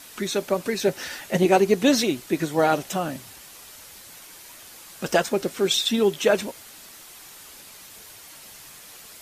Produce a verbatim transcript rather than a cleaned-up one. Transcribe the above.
precept on precept. And you got to get busy because we're out of time. But that's what the first sealed judgment